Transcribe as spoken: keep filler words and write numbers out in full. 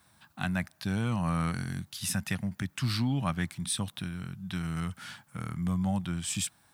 un acteur euh, qui s'interrompait toujours avec une sorte de euh, moment de suspense